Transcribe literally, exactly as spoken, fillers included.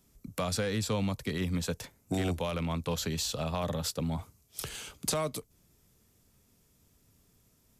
pääsee isommatkin ihmiset mm. kilpailemaan tosissaan ja harrastamaan. Mutta sä oot